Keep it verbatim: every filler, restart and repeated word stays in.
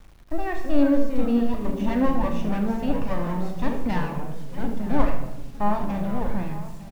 And there seems to be a general wish among seafarers just now to avoid all end of